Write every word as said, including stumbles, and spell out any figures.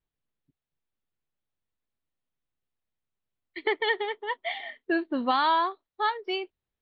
तो सुबह हम जीत